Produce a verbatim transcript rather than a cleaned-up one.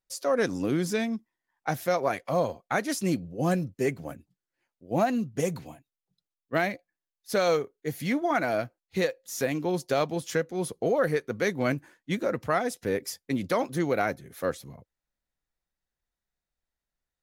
started losing, I felt like, oh, I just need one big one, one big one, right? So if you want to hit singles, doubles, triples, or hit the big one, you go to Prize Picks and you don't do what I do, first of all.